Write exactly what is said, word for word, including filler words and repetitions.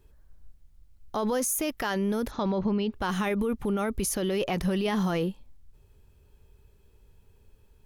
অৱশ্যে কান্নোদ সমভূমিত পাহাৰবোৰ পুনৰ পিছলৈ এঢলীয়া হয়।